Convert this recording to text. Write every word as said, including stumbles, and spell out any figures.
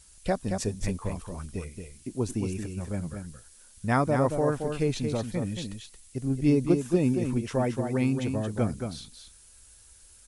"Captain," said Pencroft one day, it was the eighth of November, "now that our fortifications are finished, it would be a good thing if we tried the range of our guns."